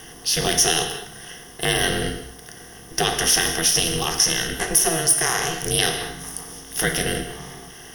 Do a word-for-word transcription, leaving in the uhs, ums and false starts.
She wakes up, and Doctor Saperstein walks in. And so does Guy. Yep. Freaking